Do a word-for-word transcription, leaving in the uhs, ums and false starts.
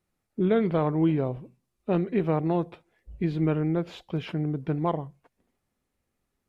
Llan daɣen wiyaḍ am Evernote i izemren ad sqedcen medden merra.